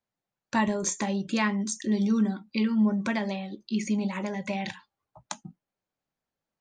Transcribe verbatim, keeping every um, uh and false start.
Per als tahitians, la Lluna era un món paral·lel i similar a la Terra.